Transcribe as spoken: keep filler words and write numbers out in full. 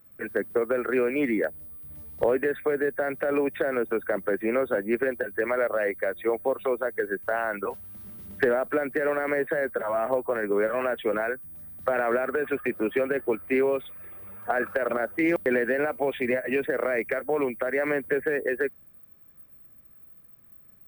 el sector del río Iniria. Hoy, después de tanta lucha, nuestros campesinos allí frente al tema de la erradicación forzosa que se está dando, se va a plantear una mesa de trabajo con el gobierno nacional para hablar de sustitución de cultivos alternativos que les den la posibilidad de ellos erradicar voluntariamente ese, ese